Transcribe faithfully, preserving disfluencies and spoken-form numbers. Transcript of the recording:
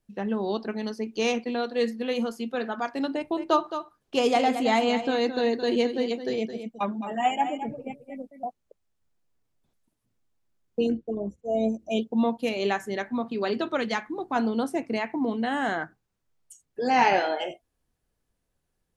lo otro, que no sé qué, esto y lo otro, y eso le dijo, sí, pero esa parte no te contó que ella le hacía esto, esto, esto, y esto, y esto, y esto. La mala era porque entonces él como que, la señora como que igualito, pero ya como cuando uno se crea como una... Claro,